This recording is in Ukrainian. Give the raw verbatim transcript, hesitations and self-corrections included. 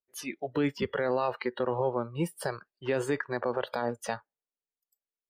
ці убиті прилавки торговим місцем, язик не повертається.